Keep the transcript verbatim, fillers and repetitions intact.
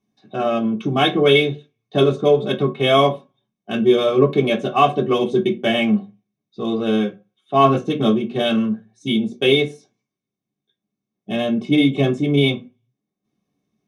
Um, two microwave telescopes I took care of, and we are looking at the afterglow of the Big Bang. So the farthest signal we can see in space. And here you can see me